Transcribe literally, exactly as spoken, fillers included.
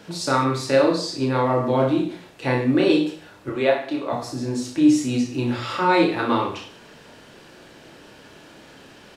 Some cells in our body can make reactive oxygen species in high amount.